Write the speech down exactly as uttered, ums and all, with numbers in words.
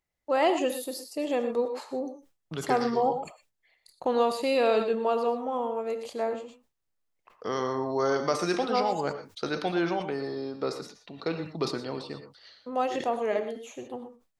Ouais, je je sais, j'aime beaucoup. De quel Ça me genre? manque qu'on en fait euh, de moins en moins avec l'âge. Euh, ouais, bah ça dépend des gens en vrai. Ça dépend des gens, mais bah ça, c'est ton cas du coup, bah c'est le mien aussi, hein. Moi, j'ai Et perdu l'habitude, hein.